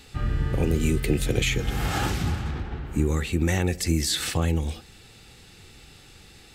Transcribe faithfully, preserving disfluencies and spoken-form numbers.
Only you can finish it. You are humanity's final